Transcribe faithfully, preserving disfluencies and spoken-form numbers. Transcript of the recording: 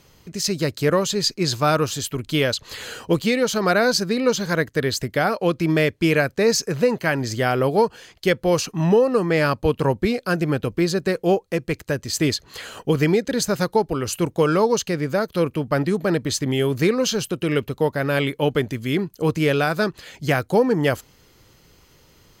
για κυρώσεις εις βάρος της Τουρκίας. Ο κύριος Σαμαράς δήλωσε χαρακτηριστικά ότι με πειρατές δεν κάνεις διάλογο και πως μόνο με αποτροπή αντιμετωπίζεται ο επεκτατιστής. Ο Δημήτρης Σταθακόπουλος, τουρκολόγος και διδάκτορ του Παντίου Πανεπιστημίου, δήλωσε στο τηλεοπτικό κανάλι Open τι βι ότι η Ελλάδα για ακόμη μια